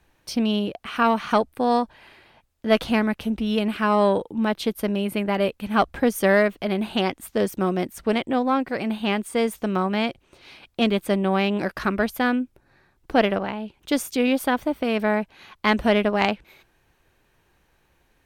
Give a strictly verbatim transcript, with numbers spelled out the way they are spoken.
to me how helpful the camera can be and how much it's amazing that it can help preserve and enhance those moments. When it no longer enhances the moment and it's annoying or cumbersome, put it away. Just do yourself the favor and put it away.